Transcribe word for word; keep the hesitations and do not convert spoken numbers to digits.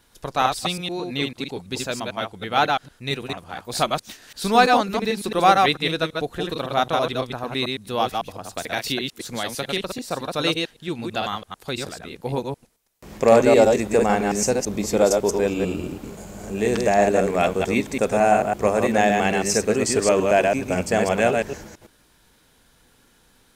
प्रताप सिंहको नियुक्तिको विषयमा भएको विवाद निरूपण भएको छ। सुनवाईका अन्तिम दिन शुक्रबार निवेदक पोखरेलको तर्फबाट अधिवक्ताहरूले जवाफ बहस गरेका थिए। सुनवाई सकिएपछि सर्वोच्चले यो मुद्दामा फैसला दिएको हो। प्रहरी अतिरिक्त महानिरीक्षक विश्वराज पोखरेलले दायर गर्नुभएको रिट तथा प्रहरी नायब महानिरीक्षकहरू ईश्वरबाबु कार्की, घनश्याम अर्याल